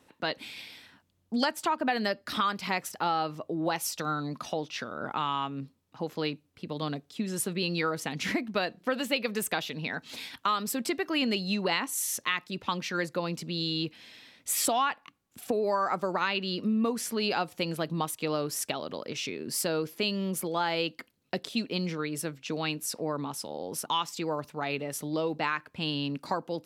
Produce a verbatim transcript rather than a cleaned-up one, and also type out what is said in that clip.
But let's talk about in the context of Western culture. Um, hopefully people don't accuse us of being Eurocentric, but for the sake of discussion here. Um, so typically in the U S, acupuncture is going to be sought for a variety, mostly of things like musculoskeletal issues. So things like acute injuries of joints or muscles, osteoarthritis, low back pain, carpal